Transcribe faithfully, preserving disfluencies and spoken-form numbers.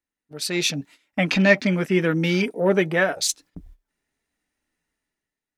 conversation and connecting with either me or the guest.